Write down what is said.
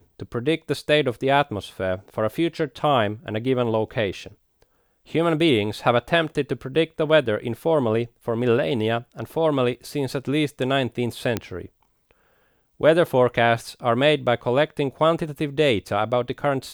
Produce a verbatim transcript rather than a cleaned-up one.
to predict the state of the atmosphere for a future time and a given location. Human beings have attempted to predict the weather informally for millennia and formally since at least the nineteenth century. Weather forecasts are made by collecting quantitative data about the current